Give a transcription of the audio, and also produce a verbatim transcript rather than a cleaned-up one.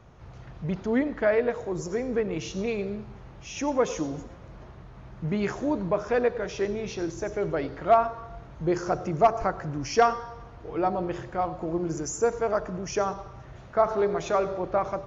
ביטויים כאלה חוזרים ונשנים שוב ושוב, בייחוד בחלק השני של ספר ויקרא, בחטיבת הקדושה, בעולם המחקר קוראים לזה ספר הקדושה. כך למשל פותחת